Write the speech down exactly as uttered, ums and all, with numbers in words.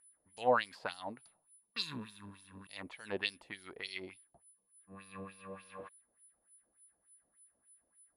boring sound and turn it into a